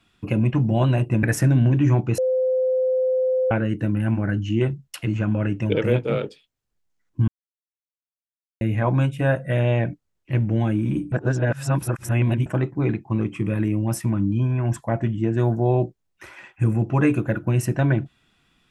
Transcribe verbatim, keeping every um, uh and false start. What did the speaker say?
que é muito bom, né? Tem crescendo muito João Pessoa aí também a moradia. Ele já mora aí tem um É tempo. verdade. E realmente é, é, é bom aí. Mas é, essa essa semana eu falei com ele, quando eu tiver ali uma semaninha, uns quatro dias, eu vou, eu vou por aí, que eu quero conhecer também.